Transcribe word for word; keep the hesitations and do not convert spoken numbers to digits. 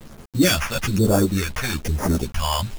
Yes, that's a good idea too, conceded Tom.